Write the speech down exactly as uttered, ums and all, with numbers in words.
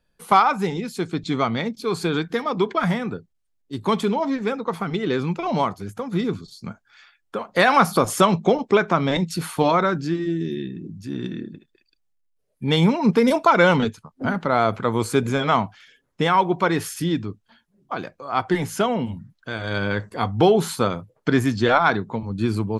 fazem isso efetivamente, ou seja, tem uma dupla renda e continuam vivendo com a família, eles não estão mortos, eles estão vivos, né? Então, é uma situação completamente fora de... de... Nenhum, não tem nenhum parâmetro, né, para você dizer, não, tem algo parecido. Olha, a pensão, é, a bolsa presidiário, como diz o